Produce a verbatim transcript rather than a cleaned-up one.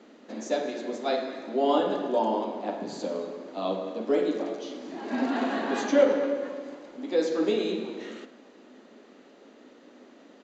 in the seventies was like one long episode of The Brady Bunch. It's true. Because for me,